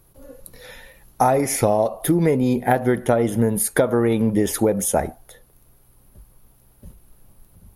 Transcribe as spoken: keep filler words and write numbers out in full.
I saw too many advertisements covering this website.